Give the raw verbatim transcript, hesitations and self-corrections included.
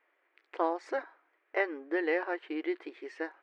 Ta seg. Endelig har Kyrre tatt seg.